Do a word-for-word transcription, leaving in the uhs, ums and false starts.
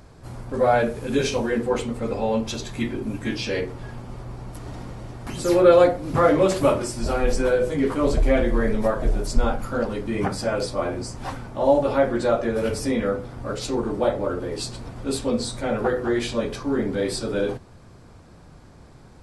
provide additional reinforcement for the hull just to keep it in good shape. So what I like probably most about this design is that I think it fills a category in the market that's not currently being satisfied. Is all the hybrids out there that I've seen are, are sort of whitewater based. This one's kind of recreationally touring based, so that